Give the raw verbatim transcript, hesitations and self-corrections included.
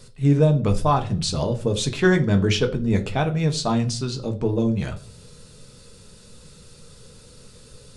He then bethought himself of securing membership in the Academy of Sciences of Bologna.